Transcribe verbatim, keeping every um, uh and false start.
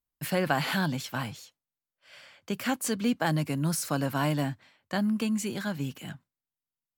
Fell war herrlich weich. Die Katze blieb eine genussvolle Weile, dann ging sie ihrer Wege.